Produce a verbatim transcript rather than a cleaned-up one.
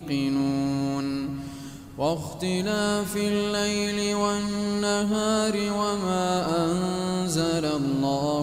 يوقنون واختلاف الليل والنهار وما أنزل الله